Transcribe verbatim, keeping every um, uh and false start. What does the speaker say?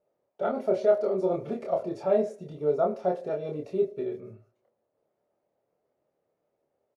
Damit verschärft er unseren Blick auf Details, die die Gesamtheit der Realität bilden.